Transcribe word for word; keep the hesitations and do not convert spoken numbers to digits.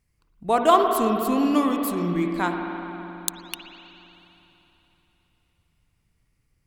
Bɔdɔm tuntum no retu mmirika.